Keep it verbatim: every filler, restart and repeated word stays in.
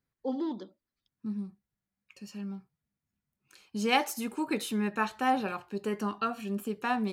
au monde. Mmh. Totalement. J'ai hâte du coup que tu me partages, alors peut-être en off, je ne sais pas, mais